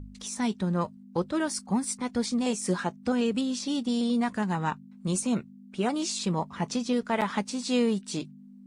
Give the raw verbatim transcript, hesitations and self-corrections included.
サイトのオトロスコンスタトシネイスハット エービーシーディー 中川にせんピアニッシモはちじゅうからはちじゅういち